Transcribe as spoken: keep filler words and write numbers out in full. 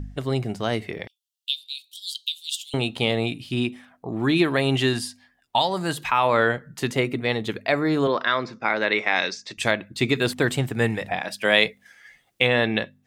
of Lincoln's life here. He pulls every string he can. He, he rearranges all of his power to take advantage of every little ounce of power that he has to try to, to get this thirteenth Amendment passed, right? And